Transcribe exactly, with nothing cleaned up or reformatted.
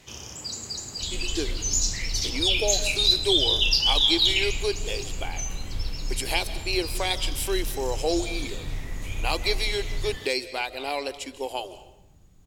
Do. When you walk through the door, I'll give you your good days back. But you have to be infraction free for a whole year. And I'll give you your good days back and I'll let you go home.